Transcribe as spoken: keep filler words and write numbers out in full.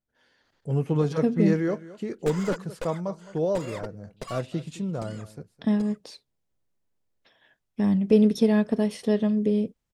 Unutulacak bir Tabii. yeri yok ki onu da kıskanmak doğal yani. Erkek için de aynısı. Evet. Yani beni bir kere arkadaşlarım bir